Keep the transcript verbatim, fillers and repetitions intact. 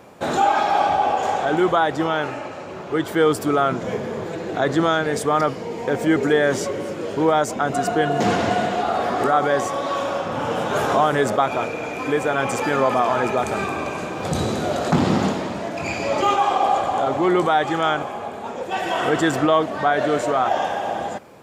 Aluba Ajiman, which fails to land. Ajiman is one of a few players who has anti-spin rubbers on his backhand. Plays an anti-spin rubber on his backhand. A good look by Ajiman, which is blocked by Joshua.